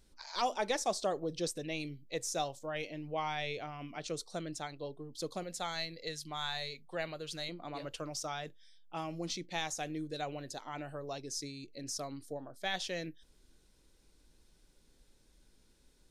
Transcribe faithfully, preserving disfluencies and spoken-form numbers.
I'll, I guess I'll start with just the name itself, right? And why um, I chose Clementine Gold Group. So Clementine is my grandmother's name on my yep. maternal side. Um, when she passed, I knew that I wanted to honor her legacy in some form or fashion.